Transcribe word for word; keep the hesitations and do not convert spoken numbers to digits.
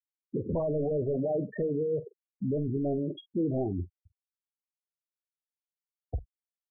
His father was a white trader, Benjamin Stedham.